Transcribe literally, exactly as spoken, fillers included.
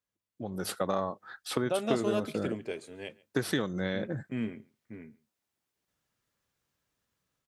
もんですから、それだんだんそうなってきてるみたいですよね。ですよね。うんうん。